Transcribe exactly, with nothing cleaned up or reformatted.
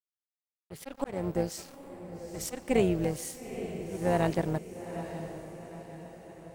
de ser coherentes, de ser creíbles y de dar alternativas.